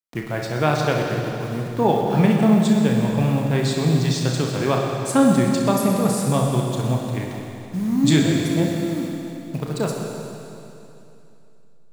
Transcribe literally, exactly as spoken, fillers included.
という会社が調べているところによると、アメリカのじゅう代の若者を対象に実施した調査では さんじゅういちパーセント がスマートウォッチを持っていると。じゅう代ですね。この子たちは